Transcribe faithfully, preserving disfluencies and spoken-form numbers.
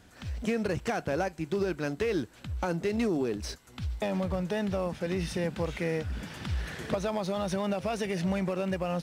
quien rescata la actitud del plantel ante Newell's. Muy contento, feliz porque pasamos a una segunda fase que es muy importante para nosotros.